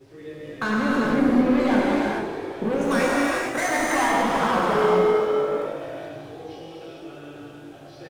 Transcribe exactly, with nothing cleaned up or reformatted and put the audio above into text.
อ่านหนังสือพิมพ์รู้หรือยังรู้ไหม